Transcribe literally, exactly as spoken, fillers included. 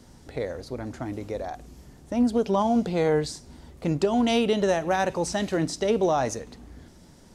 pair is what I'm trying to get at. Things with lone pairs can donate into that radical center and stabilize it.